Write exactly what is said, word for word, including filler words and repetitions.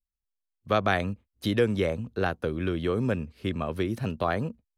Và bạn chỉ đơn giản là tự lừa dối mình khi mở ví thanh toán.